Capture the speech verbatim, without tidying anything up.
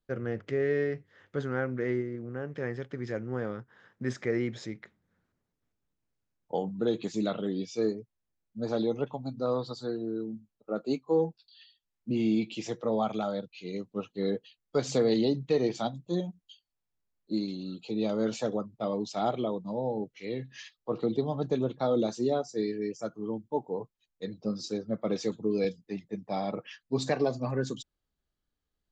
Internet que, pues una, eh, una inteligencia artificial nueva, dizque DeepSeek. Hombre, que si la revisé, me salieron recomendados hace un ratico y quise probarla a ver qué, porque pues se veía interesante y quería ver si aguantaba usarla o no, o qué, porque últimamente el mercado de las I A se saturó un poco, entonces me pareció prudente intentar buscar las mejores opciones.